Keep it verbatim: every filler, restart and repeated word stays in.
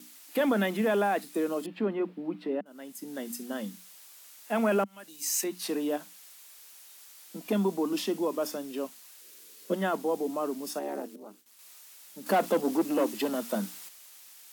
Kemgbe Nigeria laghachitere n'ọchịchị onye kwuo uche ya na nineteen ninety-nine, enweela mmadụ ise chịrị ya. Nke mbụ bụ Olusegun Obasanjo, onye abụọ bụ Umaru Musa Yar'Adua, nke atọ bụ Goodluck Jonathan.